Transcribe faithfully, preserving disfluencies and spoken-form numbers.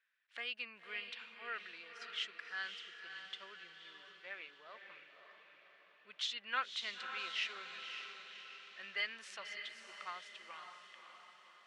Fagin grinned horribly as he shook hands with him and told him he was very welcome, which did not tend to reassure him, and then the sausages were passed around.